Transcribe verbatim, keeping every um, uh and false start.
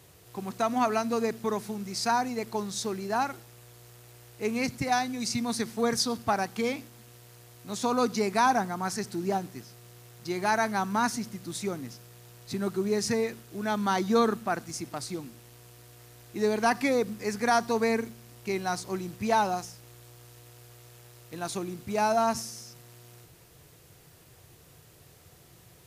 como estamos hablando de profundizar y de consolidar, en este año hicimos esfuerzos para que no solo llegaran a más estudiantes, llegaran a más instituciones, sino que hubiese una mayor participación. Y de verdad que es grato ver que en las Olimpiadas, en las Olimpiadas